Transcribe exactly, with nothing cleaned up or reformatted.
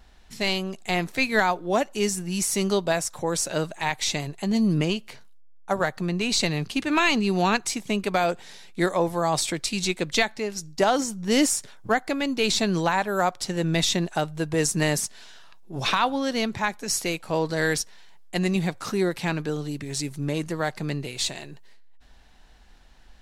thing and figure out what is the single best course of action, and then make a recommendation. And keep in mind, you want to think about your overall strategic objectives. Does this recommendation ladder up to the mission of the business? How will it impact the stakeholders? And then you have clear accountability because you've made the recommendation.